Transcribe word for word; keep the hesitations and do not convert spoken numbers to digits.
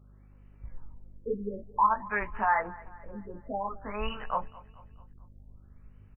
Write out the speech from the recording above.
It was advertised as a campaign of